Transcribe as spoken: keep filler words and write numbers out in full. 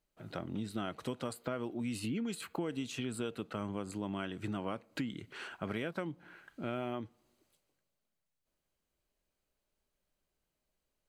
Там, не знаю, кто-то оставил уязвимость в коде, через это там вас взломали, виноват ты. А при этом э,